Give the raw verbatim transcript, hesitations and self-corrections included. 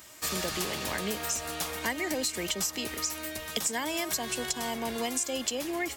From W N U R News. I'm your host, Rachel Spears. It's nine a.m. Central Time on Wednesday, January